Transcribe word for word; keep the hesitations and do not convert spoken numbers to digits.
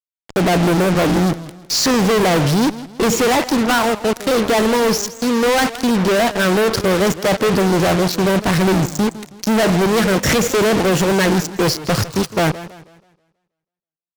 probablement va lui sauver la vie. Et c'est là qu'il va rencontrer également aussi Noah Kilger, un autre rescapé dont nous avons souvent parlé ici, qui va devenir un très célèbre journaliste sportif